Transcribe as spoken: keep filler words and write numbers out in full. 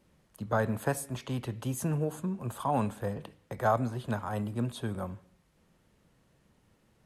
Die beiden festen Städte Diessenhofen und Frauenfeld ergaben sich nach einigem Zögern.